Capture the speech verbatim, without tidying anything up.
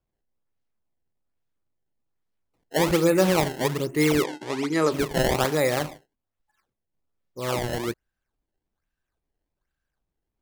Oh berbeda Her. Oh berarti hobinya lebih ke olahraga ya. Wah,